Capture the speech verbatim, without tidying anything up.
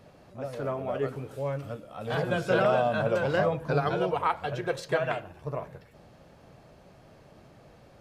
السلام عليكم اخوان. اهلا وسهلا. هلا هلا ابو حق، اجيب لك سكان. خذ راحتك.